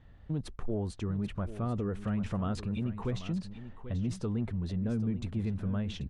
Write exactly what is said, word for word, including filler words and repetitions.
Pause during which my father refrained from asking any questions, and Mister Lincoln was in no mood to give information.